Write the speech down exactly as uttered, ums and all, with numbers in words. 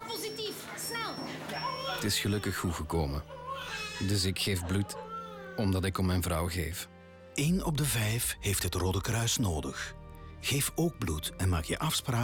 Positief, snel. Het is gelukkig goed gekomen. Dus ik geef bloed, omdat ik om mijn vrouw geef. Eén op de vijf heeft het Rode Kruis nodig. Geef ook bloed en maak je afspraak